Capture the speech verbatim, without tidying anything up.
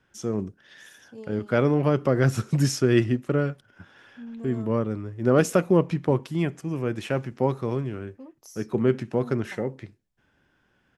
Aí o Sim. cara não vai pagar tudo isso aí pra ir Não. embora, né? Ainda mais se tá com uma pipoquinha, tudo, vai deixar a pipoca onde, vai? Vai Putz, comer pipoca não no dá. shopping?